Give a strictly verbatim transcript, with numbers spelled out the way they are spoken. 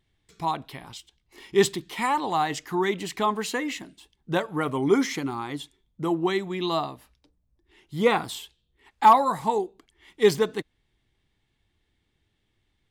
podcast is to catalyze courageous conversations that revolutionize the way we love. Yes, our hope is that the